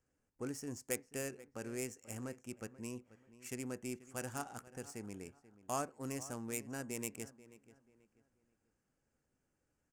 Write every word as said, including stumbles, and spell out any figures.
police inspector Parvez Ahmad की पत्नी श्रीमती फरहा अख्तर से मिले और उन्हें संवेदना देने के